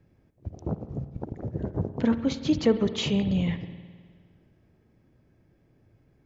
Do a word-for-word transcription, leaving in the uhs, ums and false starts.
пропустить обучение